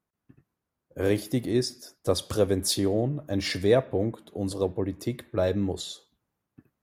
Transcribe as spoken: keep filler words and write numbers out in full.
Richtig ist, dass Prävention ein Schwerpunkt unserer Politik bleiben muss.